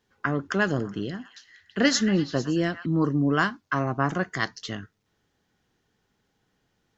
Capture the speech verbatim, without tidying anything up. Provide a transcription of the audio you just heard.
Al clar del dia, res no impedia mormolar a la barra Catja.